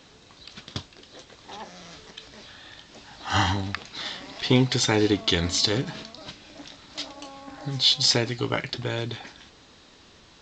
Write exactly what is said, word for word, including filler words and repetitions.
Oh, Pink decided against it. And she decided to go back to bed.